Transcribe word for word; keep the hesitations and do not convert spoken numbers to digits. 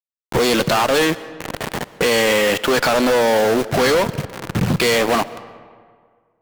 hoy en la tarde, eh, estuve descargando un juego que, bueno,